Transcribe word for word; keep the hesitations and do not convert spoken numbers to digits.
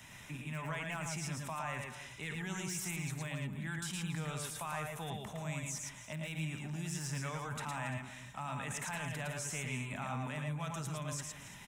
You know, right now in season five, it really stings when your team goes five full points and maybe loses in overtime. Um, it's kind of devastating, um, and we want those moments.